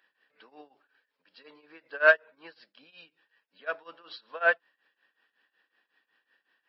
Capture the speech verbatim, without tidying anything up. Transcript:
Ту, где не видать низги, я буду звать